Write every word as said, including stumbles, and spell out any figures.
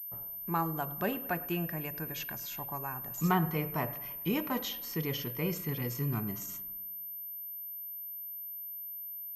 Man labai patinka lietuviškas šokoladas. Man taip pat, ypač su riešutais ir razinomis.